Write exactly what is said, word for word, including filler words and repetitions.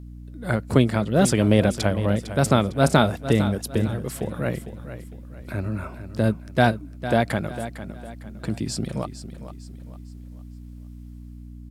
Uh, Queen Consort. That's like a made-up title, right? That's not. A, that's not a thing that's been here before, right? I don't know. That that that kind of confuses me a lot.